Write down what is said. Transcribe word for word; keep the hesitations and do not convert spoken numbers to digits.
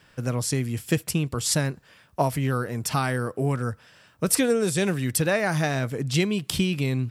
That'll save you fifteen percent off your entire order. Let's get into this interview. Today I have Jimmy Keegan